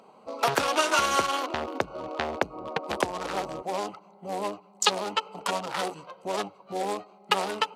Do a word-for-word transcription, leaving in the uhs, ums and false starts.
I'm coming out. I'm gonna have you one more time. I'm gonna have you one more night.